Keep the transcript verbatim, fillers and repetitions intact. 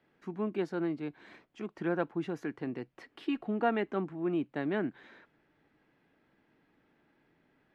두 분께서는 이제 쭉 들여다 보셨을 텐데 특히 공감했던 부분이 있다면